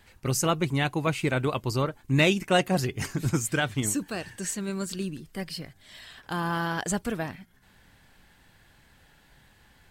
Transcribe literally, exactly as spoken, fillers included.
Prosila bych nějakou vaši radu a pozor, nejít k lékaři. Zdravím. Super, to se mi moc líbí. Takže uh, za prvé,